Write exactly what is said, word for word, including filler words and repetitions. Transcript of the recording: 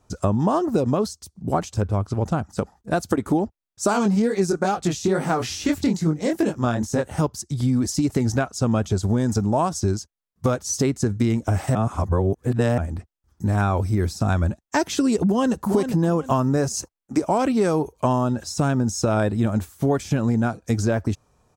among the most watched TED Talks of all time. So that's pretty cool. Simon here is about to share how shifting to an infinite mindset helps you see things not so much as wins and losses, but states of being ahead of mind. Now, here's Simon. Actually, one quick one, note one. on this. The audio on Simon's side, you know, unfortunately not exactly